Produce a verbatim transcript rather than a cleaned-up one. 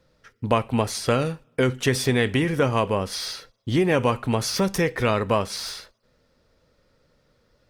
Bakmazsa ökçesine bir daha bas. Yine bakmazsa tekrar bas.